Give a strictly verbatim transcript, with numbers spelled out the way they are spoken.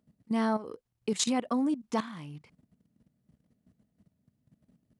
Now, if she had only died.